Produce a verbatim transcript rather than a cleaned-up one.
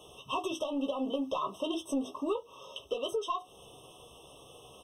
hatte ich dann wieder einen Blinddarm. Finde ich ziemlich cool. Der Wissenschaft